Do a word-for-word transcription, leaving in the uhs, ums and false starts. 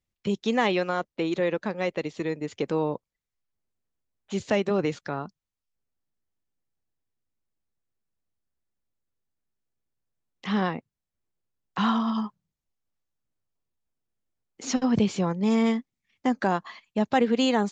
できないよなっていろいろ考えたりするんですけど、実際どうですか？はい。ああ、そうですよね。なんか、やっぱりフリーランス